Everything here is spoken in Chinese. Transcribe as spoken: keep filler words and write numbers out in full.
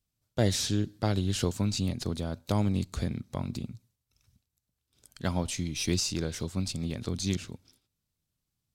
拜师巴黎手风琴演奏家 Dominique Cohn-Bonding， 然后去学习了手风琴的演奏技术。